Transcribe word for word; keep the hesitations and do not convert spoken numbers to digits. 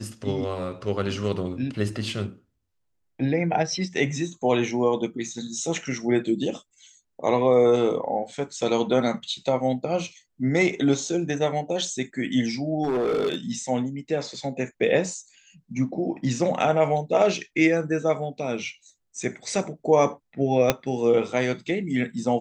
pour, Il- euh, pour les joueurs de PlayStation. L'aim assist existe pour les joueurs de PlayStation, c'est ça ce que je voulais te dire. Alors, euh, en fait, ça leur donne un petit avantage, mais le seul désavantage, c'est qu'ils jouent, euh, ils sont limités à soixante F P S. Du coup, ils ont un avantage et un désavantage. C'est pour ça pourquoi, pour, euh, pour euh, Riot Games, ils, ils ont